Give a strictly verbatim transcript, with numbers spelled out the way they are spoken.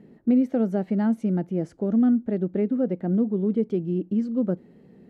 Министерот за финансии Матијас Корман предупредува дека многу луѓе ќе ги изгубат